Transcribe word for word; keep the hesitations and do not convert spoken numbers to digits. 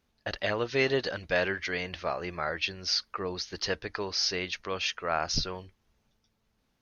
At elevated and better drained valley margins grows the typical sagebrush grass zone.